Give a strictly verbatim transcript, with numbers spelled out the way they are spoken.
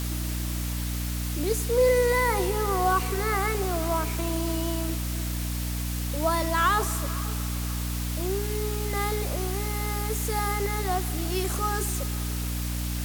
بسم الله الرحمن الرحيم والعصر إن الإنسان لفي خسر